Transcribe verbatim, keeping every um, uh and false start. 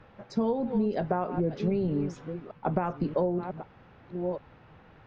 told me about your dreams, about the old